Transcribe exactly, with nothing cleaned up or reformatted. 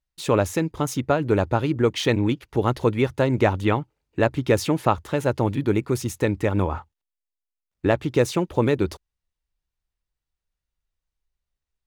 sur la scène principale de la Paris Blockchain Week pour introduire Time Guardian, l'application phare très attendue de l'écosystème Ternoa. L'application promet de